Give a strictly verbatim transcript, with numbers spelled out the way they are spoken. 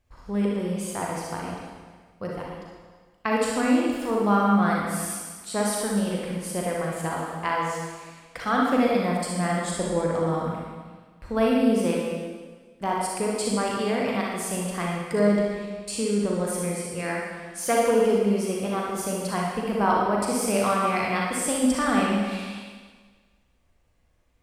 completely satisfied with that. I trained for long months just for me to consider myself as confident enough to manage the board alone. Play music that's good to my ear and at the same time good to the listener's ear. Segue good music and at the same time think about what to say on there and at the same time